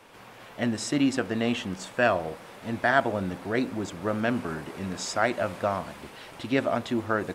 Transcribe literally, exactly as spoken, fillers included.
And the cities of the nations fell, and Babylon the great was remembered in the sight of God, to give unto her the